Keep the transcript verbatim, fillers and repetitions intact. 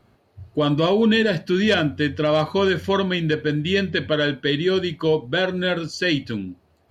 Cuando aún era estudiante, trabajó de forma independiente para el periódico Berner Zeitung.